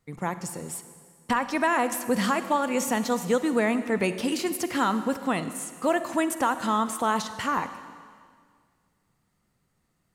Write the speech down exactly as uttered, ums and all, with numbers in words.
practices. Pack your bags with high-quality essentials you'll be wearing for vacations to come with Quince. Go to quince dot com slash pack